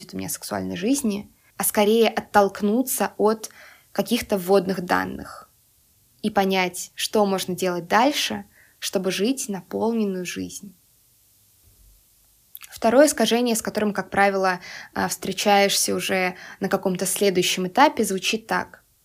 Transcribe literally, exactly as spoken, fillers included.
у меня сексуальной жизни, а скорее оттолкнуться от каких-то вводных данных и понять, что можно делать дальше, чтобы жить наполненную жизнь. Второе искажение, с которым, как правило, встречаешься уже на каком-то следующем этапе, звучит так.